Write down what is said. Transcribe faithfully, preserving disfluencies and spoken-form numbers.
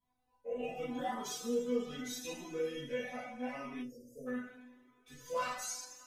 All the grammar school buildings still remain. They have now been converted to flats.